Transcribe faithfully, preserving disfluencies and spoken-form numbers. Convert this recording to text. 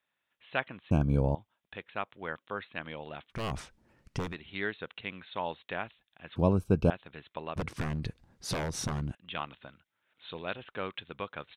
Second Samuel picks up where First Samuel left off. David hears of King Saul's death, as well as the death of his beloved friend, Saul's son, Jonathan. So let us go to the book of